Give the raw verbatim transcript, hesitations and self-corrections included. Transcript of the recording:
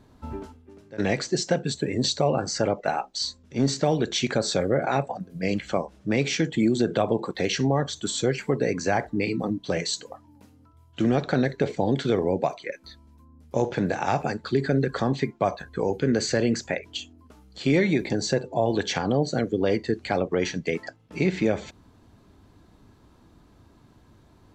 The next step is to install and set up the apps. Install the Chica Server app on the main phone. Make sure to use the double quotation marks to search for the exact name on Play Store. Do not connect the phone to the robot yet. Open the app and click on the config button to open the settings page. Here you can set all the channels and related calibration data. If you have